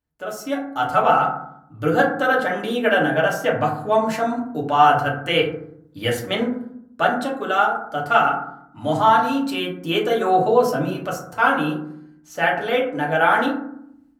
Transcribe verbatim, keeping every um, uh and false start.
तस्य अथवा बृहत्तरचण्डीगढनगरस्य बह्वंशम् उपाधत्ते, यस्मिन् पञ्चकुला तथा मोहाली चेत्येतयोः समीपस्थानि स्याटेलैट् नगराणि